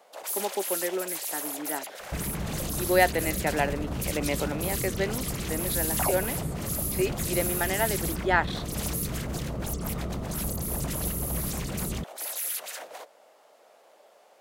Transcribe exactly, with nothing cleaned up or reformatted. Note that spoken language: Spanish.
¿Cómo puedo ponerlo en estabilidad? Y voy a tener que hablar de mi, de mi economía, que es Venus, de mis relaciones, ¿sí? Y de mi manera de brillar.